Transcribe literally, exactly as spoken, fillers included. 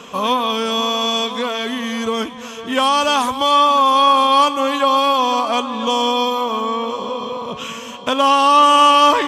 آیا غیر یا رحمان یا اللہ الہی